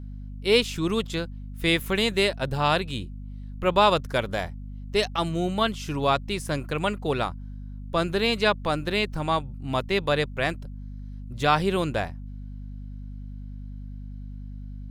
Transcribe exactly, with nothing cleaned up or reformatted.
एह् शुरू च फेफड़ें दे अधार गी प्रभावत करदा ऐ ते अमूमन शुरुआती संक्रमण कोला पंदरें जां पंदरें थमां मते ब'रें परैंत्त जाहिर होंदा ऐ।